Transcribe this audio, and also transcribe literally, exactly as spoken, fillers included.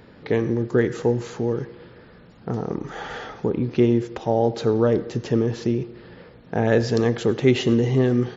Again, we're grateful for um, what you gave Paul to write to Timothy as an exhortation to him